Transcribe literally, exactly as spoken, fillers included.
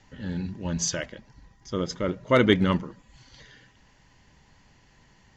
in one second. So that's quite a, quite a big number.